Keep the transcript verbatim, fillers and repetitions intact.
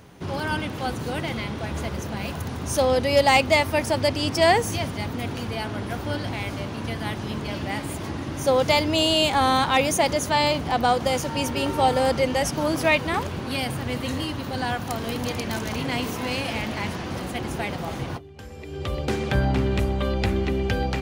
Overall it was good and I am quite satisfied. So do you like the efforts of the teachers? Yes, definitely they are wonderful and the teachers are doing their best. So tell me, uh, are you satisfied about the S O Ps being followed in the schools right now? Yes, amazingly people are following it in a very nice way and I am satisfied about it.